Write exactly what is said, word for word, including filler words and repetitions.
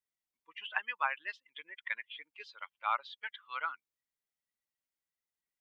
بہٕ چھُس امہِ وایرلیس انٹرنیٹ کنیکشن کِس رفتارس پٮ۪ٹھ حٲران۔